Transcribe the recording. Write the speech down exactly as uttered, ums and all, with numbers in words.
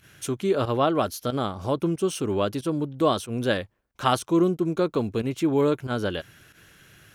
चुकी अहवाल वाचतना हो तुमचो सुरवातीचो मुद्दो आसूंक जाय, खास करून तुमकां कंपनीची वळख ना जाल्यार.